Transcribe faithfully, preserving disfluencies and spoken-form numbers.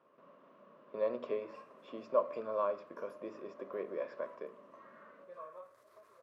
In any case, she is not penalized because this is the grade we expected.